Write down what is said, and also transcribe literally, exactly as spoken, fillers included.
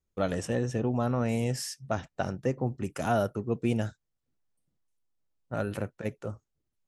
La naturaleza del ser humano es bastante complicada. ¿Tú qué opinas al respecto?